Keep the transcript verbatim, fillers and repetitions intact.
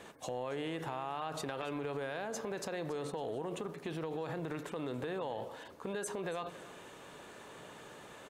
거의 다 지나갈 무렵에 상대 차량이 보여서 오른쪽으로 비켜주려고 핸들을 틀었는데요. 근데 상대가